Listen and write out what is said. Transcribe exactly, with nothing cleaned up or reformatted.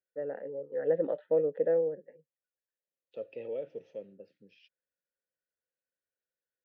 لا، لأ، يعني لازم أطفال وكده والّا إيه؟ طب كهواية for fun بس مش